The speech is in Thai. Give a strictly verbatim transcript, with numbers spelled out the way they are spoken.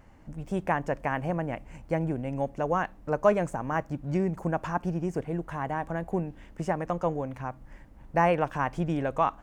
วิธีการจัดการให้มันเนี่ยยังอยู่ในงบแล้วว่าแล้วก็ยังสามารถหยิบยื่นคุณภาพที่ดีที่สุดให้ลูกค้าได้เพราะนั้นคุณพิชาไม่ต้องกังวลครับได้ราคาที่ดีแล้วก็